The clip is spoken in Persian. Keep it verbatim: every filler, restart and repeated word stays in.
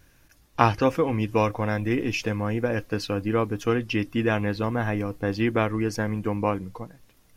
اهداف امیدوار کننده اجتماعی و اقتصادی را به طور جدی در نظام حیات‌پذیر بر روی زمین دنبال می‌کند.